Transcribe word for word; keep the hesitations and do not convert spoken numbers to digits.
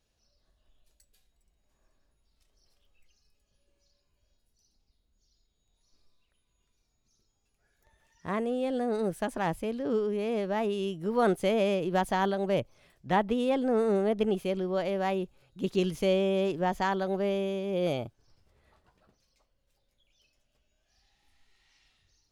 Ani yelnu sasra selu e bai gubonse ibasa alangbe dadi yelnu medni selu bo e bai gikilse ibasa alangbe